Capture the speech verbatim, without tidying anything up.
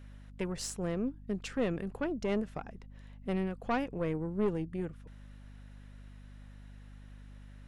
They were slim and trim and quite dandified, and in a quiet way were really beautiful.